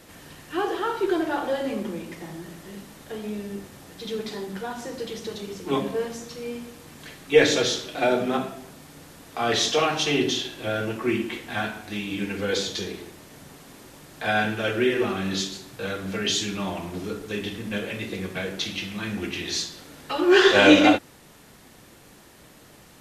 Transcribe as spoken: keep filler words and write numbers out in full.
How, how have you gone about learning Greek then? Are you, did you attend classes? Did you study at well, university? Yes, I, um, I started um, Greek at the university, and I realised um, very soon on that they didn't know anything about teaching languages. Oh, right. Um,